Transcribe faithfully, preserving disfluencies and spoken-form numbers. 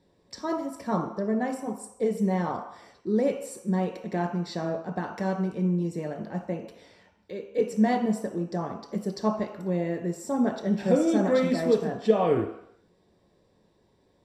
Time has come. The Renaissance is now. Let's make a gardening show about gardening in New Zealand. I think it's madness that we don't. It's a topic where there's so much interest, Who so much engagement. Who agrees with Joe?